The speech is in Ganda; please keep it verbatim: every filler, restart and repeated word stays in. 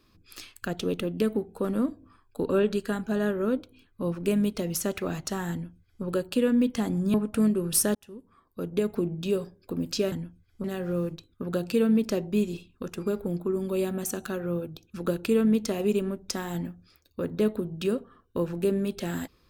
kati wetodde ku kkono ku Old Kampala Road ovuge mita bisatu ataano ovuga kilomita nnya obutundu busatu odde ku ddyo ku Mityano Road ovuga kilomita bbiri otuuke ku nkulungo ya Masaka Road ovuga kilomita abiri mu ttaano odde ku ddyo ovuge mita